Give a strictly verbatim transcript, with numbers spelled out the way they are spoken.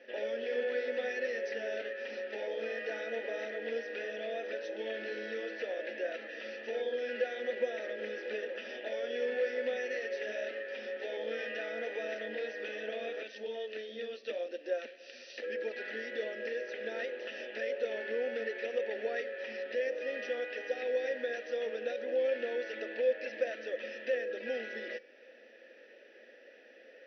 On your way, my dear child, falling down a bottomless pit. Oh, if it's one of your starved to death, falling down a bottomless pit. On your way, my dear child, falling down a bottomless pit. Oh, if it's one of your starved to death. We both agreed on this tonight. Paint the room any color but white. Dancing drunk is how I matter, and everyone knows that the book is better than the movie.